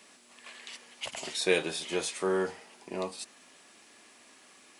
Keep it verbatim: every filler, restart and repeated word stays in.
Like I said, this is just for, you know,